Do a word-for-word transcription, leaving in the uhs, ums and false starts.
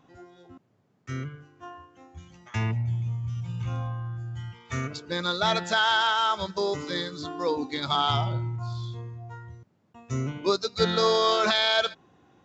I spent a lot of time on both ends of broken hearts, but the good Lord had a